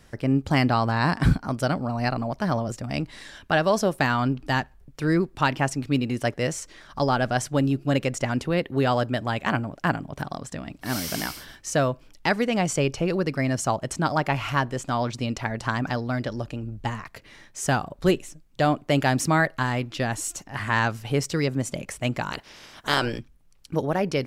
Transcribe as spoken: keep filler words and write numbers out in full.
freaking planned all that. I didn't really. I don't know what the hell I was doing. But I've also found that through podcasting communities like this, a lot of us, when you when it gets down to it, we all admit like, I don't know, I don't know what the hell I was doing. I don't even know. So everything I say, take it with a grain of salt. It's not like I had this knowledge the entire time. I learned it looking back. So please don't think I'm smart. I just have history of mistakes. Thank God. Um, but what I did